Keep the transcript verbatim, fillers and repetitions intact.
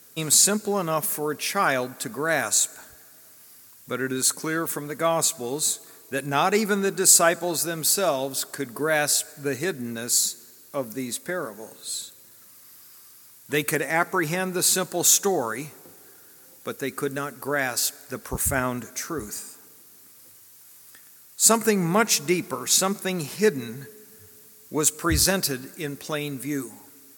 seems simple enough for a child to grasp. But it is clear from the Gospels that not even the disciples themselves could grasp the hiddenness of these parables. They could apprehend the simple story, but they could not grasp the profound truth. Something much deeper, something hidden, was presented in plain view.